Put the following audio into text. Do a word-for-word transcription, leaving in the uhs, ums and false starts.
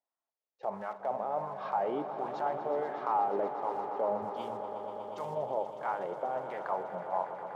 尋日咁啱喺半山區夏力道撞見中學隔離班嘅舊同學。